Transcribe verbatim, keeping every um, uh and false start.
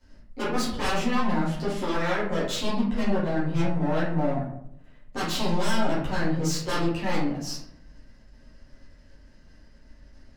It was pleasure enough to feel that she depended on him more and more, that she leaned upon his steady kindness.